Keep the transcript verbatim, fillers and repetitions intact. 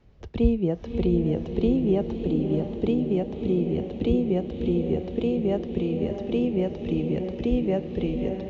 Привет, привет, привет, привет, привет, привет, привет, привет, привет, привет, привет, привет, привет, привет, привет.